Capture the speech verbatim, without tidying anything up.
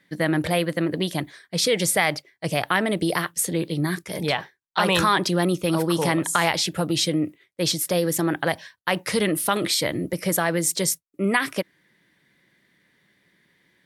with them and play with them at the weekend. I should have just said, okay, I'm going to be absolutely knackered. Yeah. I, I mean, can't do anything all weekend. Course. I actually probably shouldn't, they should stay with someone. Like, I couldn't function because I was just knackered.